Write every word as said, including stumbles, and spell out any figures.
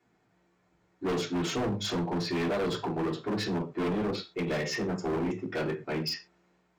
Los Blusón son considerados como los próximos pioneros en la escena futbolística del país.